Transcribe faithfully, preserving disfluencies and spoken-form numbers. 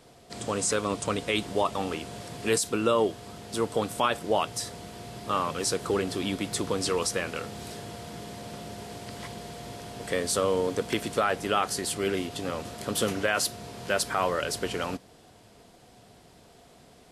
twenty-seven or twenty-eight watt only. It is below zero point five watt. Um, it's according to U B two point oh standard. Okay, so the P fifty-five Deluxe is really, you know, consuming less less power, especially on